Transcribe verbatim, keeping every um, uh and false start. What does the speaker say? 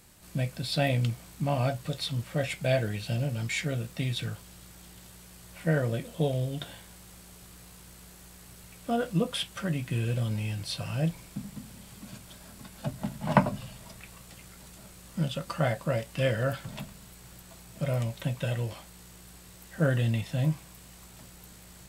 make the same mod, put some fresh batteries in it. I'm sure that these are fairly old, but it looks pretty good on the inside. There's a crack right there, but I don't think that'll hurt anything.